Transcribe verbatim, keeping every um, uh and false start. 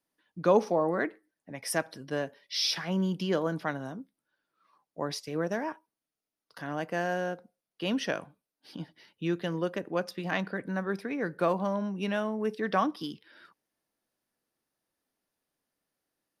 go forward and accept the shiny deal in front of them, or stay where they're at. Kind of like a game show. You can look at what's behind curtain number three, or go home, you know, with your donkey.